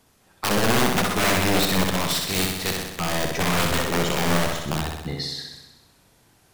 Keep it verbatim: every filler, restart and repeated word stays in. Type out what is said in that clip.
A moment when he was intoxicated by a joy that was almost madness.